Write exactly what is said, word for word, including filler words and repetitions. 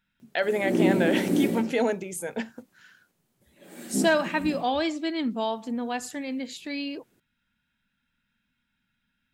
everything I can to keep them feeling decent. So have you always been involved in the Western industry?